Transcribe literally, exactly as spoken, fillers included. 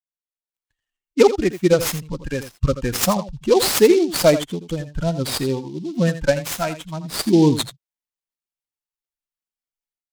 Eu prefiro assim proteção, porque eu sei o site que eu estou entrando, eu sei, eu não vou entrar em site malicioso.